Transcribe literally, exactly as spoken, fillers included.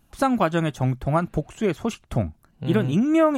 협상 과정에 정통한 복수의 소식통 이런 음. 익명의